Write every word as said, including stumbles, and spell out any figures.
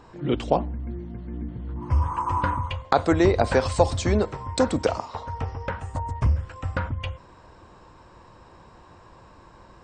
Le trois. Appelé à faire fortune tôt ou tard.